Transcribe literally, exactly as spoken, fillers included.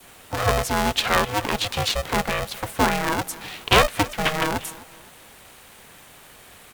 proposing childhood education programs for four-year-olds and for three-year-olds,